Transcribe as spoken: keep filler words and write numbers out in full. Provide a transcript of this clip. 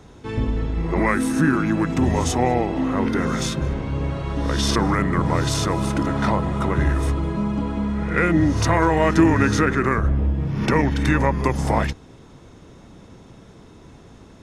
Though I fear you would doom us all, Aldaris, I surrender myself to the Conclave. End Taro Adun, Executor! Don't give up the fight!